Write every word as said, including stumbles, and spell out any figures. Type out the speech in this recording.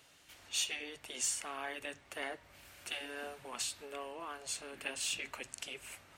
She decided that there was no answer that she could give.